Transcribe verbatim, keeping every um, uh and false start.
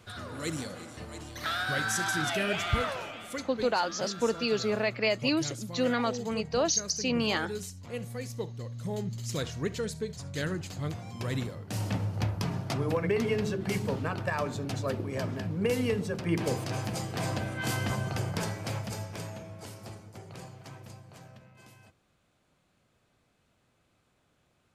culturals, esportius i recreatius, junt amb els monitors, si n'hi ha. We want millions of people, not thousands like we have now. Millions of people.